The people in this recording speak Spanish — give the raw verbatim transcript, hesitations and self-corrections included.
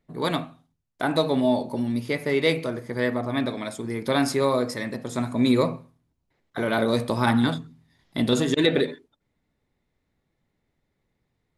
Porque bueno, tanto como, como mi jefe directo, el jefe de departamento, como la subdirectora han sido excelentes personas conmigo a lo largo de estos años. Entonces yo le, pre-